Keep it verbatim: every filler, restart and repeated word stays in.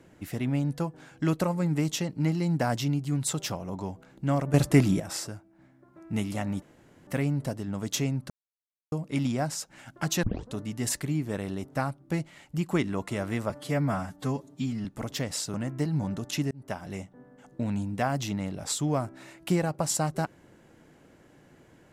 Riferimento lo trovo invece nelle indagini di un sociologo, Norbert Elias. Negli anni trenta del Novecento, Elias ha cercato di descrivere le tappe di quello che aveva chiamato il processo del mondo occidentale, un'indagine, la sua, che era passata